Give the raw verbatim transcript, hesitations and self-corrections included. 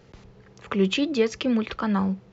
включить детский мульт канал